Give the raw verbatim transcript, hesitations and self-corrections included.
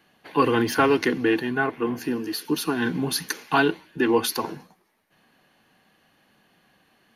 organizado que Verena pronuncie un discurso en el Music Hall de Boston.